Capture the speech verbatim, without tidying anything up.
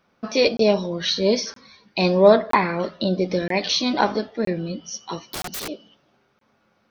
Mounted their horses and rode out in the direction of the pyramids of Egypt.